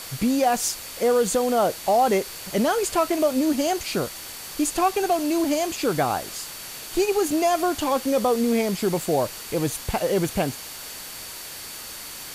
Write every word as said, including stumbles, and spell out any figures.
B S Arizona audit, and now he's talking about New Hampshire. He's talking about New Hampshire, guys. He was never talking about New Hampshire before. It was, it was Penn.